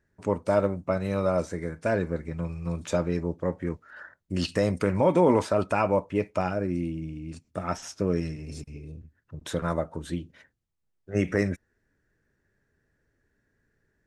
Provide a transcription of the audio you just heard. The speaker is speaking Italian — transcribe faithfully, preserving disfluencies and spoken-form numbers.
portare un panino dalla segretaria perché non, non c'avevo proprio il tempo e il modo, lo saltavo a pie pari il pasto e funzionava così. Mi pen-